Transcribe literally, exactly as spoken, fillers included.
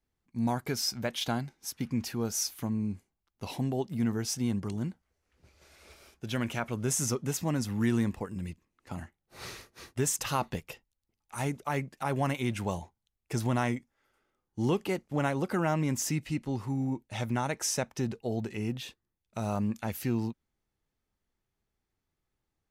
Marcus Wettstein, speaking to us from the Humboldt University in Berlin, the German capital. This is this one is really important to me, Connor. This topic, I I I want to age well, because when I look at when I look around me and see people who have not accepted old age, um, I feel